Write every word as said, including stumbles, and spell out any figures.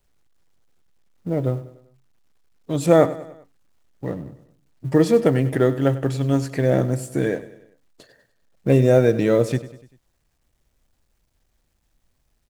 Claro. O sea, bueno, por eso también creo que las personas crean este, la idea de Dios y